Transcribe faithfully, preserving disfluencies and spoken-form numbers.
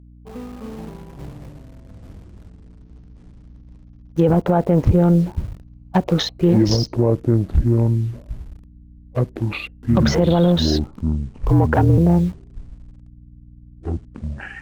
Lleva tu atención a tus pies. Lleva tu atención a tus pies. Obsérvalos como caminan.